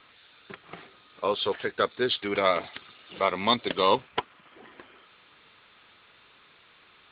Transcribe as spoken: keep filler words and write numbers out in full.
Also picked up this dude uh, about a month ago.